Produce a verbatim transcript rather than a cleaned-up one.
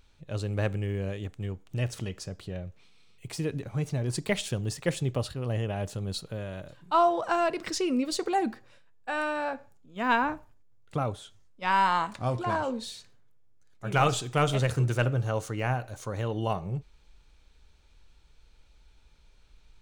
Als in, we hebben nu, uh, je hebt nu op Netflix, heb je... Ik zie dat, hoe heet die nou? Dit is een kerstfilm. Dit is de kerstfilm die pas geleden uitfilm is. Uh, oh, uh, die heb ik gezien. Die was superleuk. Uh, ja. Klaus. Ja, oh, Klaus. Klaus. Maar Klaus, Klaus was echt een development hell voor, ja, voor heel lang.